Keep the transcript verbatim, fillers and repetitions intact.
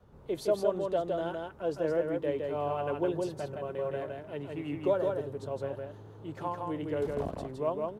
If someone's done that as their everyday car and they're willing to spend the money on it, and if you've got evidence of it, you can't really go far too wrong.